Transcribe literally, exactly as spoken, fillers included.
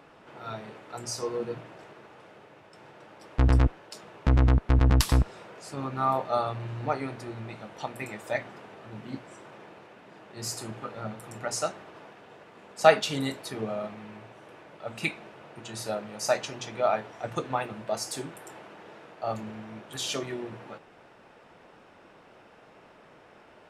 I unsoloed it. So now um, what you want to make a pumping effect on the beat is to put a compressor, sidechain it to um, a kick, which is um, your sidechain trigger. I, I put mine on bus two. Um, just show you what